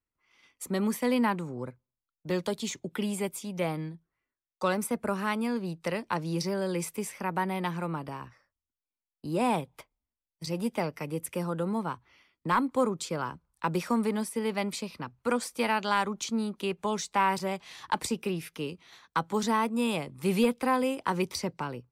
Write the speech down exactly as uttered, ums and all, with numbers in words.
Jsme museli na dvůr. Byl totiž uklízecí den. Kolem se proháněl vítr a vířil listy schrabané na hromadách. Jét, ředitelka dětského domova, nám poručila, abychom vynosili ven všechna prostěradla, ručníky, polštáře a přikrývky a pořádně je vyvětrali a vytřepali.